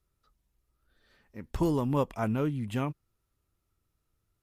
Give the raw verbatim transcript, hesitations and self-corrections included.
and pull 'em up. I know you jump.